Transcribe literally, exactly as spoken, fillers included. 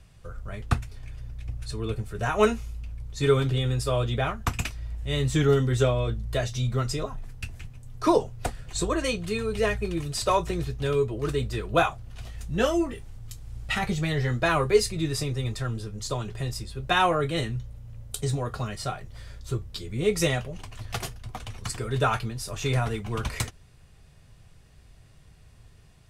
right? So we're looking for that one. Sudo npm install gbower and sudo install dash g grunt cli. Cool. So what do they do exactly? We've installed things with Node, but what do they do? Well, Node, Package Manager, and Bower basically do the same thing in terms of installing dependencies. But Bower, again, is more client side. So give you an example. Let's go to Documents. I'll show you how they work